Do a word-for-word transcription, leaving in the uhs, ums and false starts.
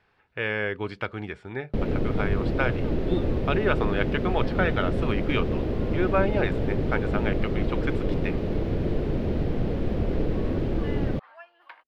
えーご自宅にですね、まあ宅配をしたり、おあるいはその薬局も近いからすぐ行くよという場合にはですね、患者さんが薬局に直接来て、